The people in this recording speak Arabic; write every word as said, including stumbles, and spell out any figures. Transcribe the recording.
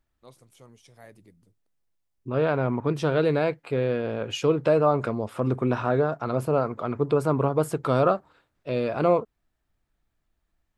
اصلا في شرم الشيخ عادي جدا. والله انا لما كنت شغال هناك آه، الشغل بتاعي طبعا كان موفر لي كل حاجه. انا مثلا انا كنت مثلا بروح بس القاهره. آه، انا